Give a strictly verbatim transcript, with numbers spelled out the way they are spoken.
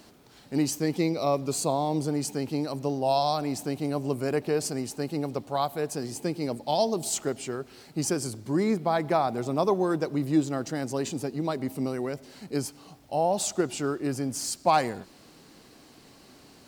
And he's thinking of the Psalms, and he's thinking of the law, and he's thinking of Leviticus, and he's thinking of the prophets, and he's thinking of all of Scripture. He says it's breathed by God. There's another word that we've used in our translations that you might be familiar with, is all Scripture is inspired.